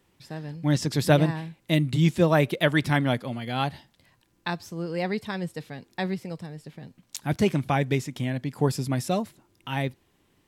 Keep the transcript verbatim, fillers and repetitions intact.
Seven. When it's six or seven. Yeah. And do you feel like every time you're like, oh my God? Absolutely. Every time is different. Every single time is different. I've taken five basic canopy courses myself. I've